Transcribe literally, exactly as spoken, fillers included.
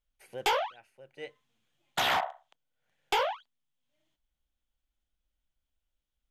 Flip it. I flipped it.